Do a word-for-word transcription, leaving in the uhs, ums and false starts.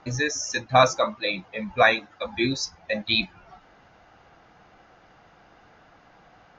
This is Siddharth's complaint, implying abuse and deep.